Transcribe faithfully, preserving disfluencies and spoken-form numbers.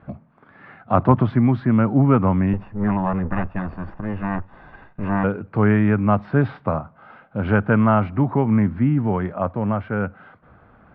A toto si musíme uvedomiť, milovaní bratia a sestry, že, že to je jedna cesta, že ten náš duchovný vývoj a to naše